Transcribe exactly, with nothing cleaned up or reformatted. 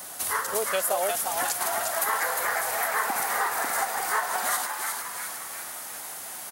Gut, hörst du auf? Hörst du auf?